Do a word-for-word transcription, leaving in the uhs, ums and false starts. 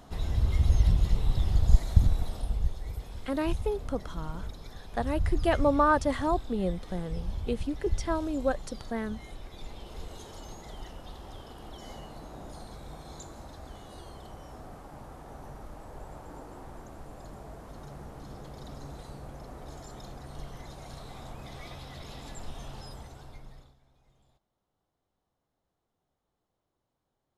And I think, Papa, that I could get Mama to help me in planning, if you could tell me what to plan.